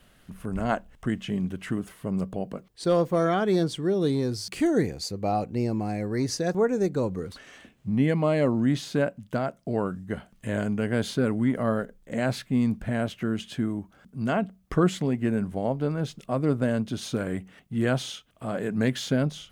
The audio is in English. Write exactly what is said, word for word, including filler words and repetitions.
for not preaching the truth from the pulpit. So if our audience really is curious about Nehemiah Reset, where do they go, Bruce? Nehemiah Reset dot org. And like I said, we are asking pastors to not personally get involved in this other than to say, yes, uh, it makes sense.